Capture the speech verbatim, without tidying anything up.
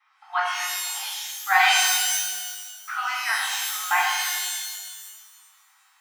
What's your niche, right? Who is your niche?